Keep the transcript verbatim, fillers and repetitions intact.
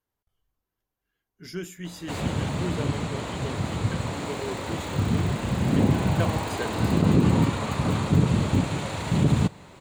Je suis saisi de deux amendements identiques, numéros deux cent deux et quarante-sept.